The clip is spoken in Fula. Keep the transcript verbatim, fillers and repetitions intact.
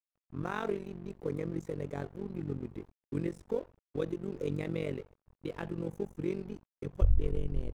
maaro liɗɗi ko ñamri Sénégal ɓurdi lollude UNESCO waɗi ɗum e ñamele ɗe aduna fof rendi e poɗɗe renede